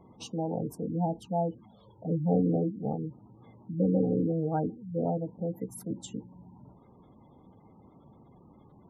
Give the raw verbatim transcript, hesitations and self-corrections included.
small one, so you have tried a homemade one. Billowing white, they are the perfect sweet treat.